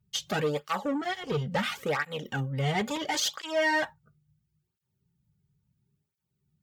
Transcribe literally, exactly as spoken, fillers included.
طريقهما للبحث عن الأولاد الأشقياء.